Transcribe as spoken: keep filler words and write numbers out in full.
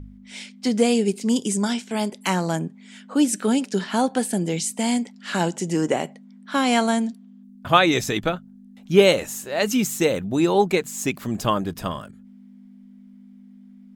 Today with me is my friend Alan, who is going to help us understand how to do that. Hi, Alan. Hi, Josipa. Yes, as you said, we all get sick from time to time.